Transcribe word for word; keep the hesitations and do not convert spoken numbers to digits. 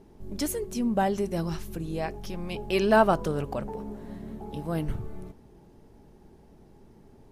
Yo sentí un balde de agua fría que me helaba todo el cuerpo. Y bueno,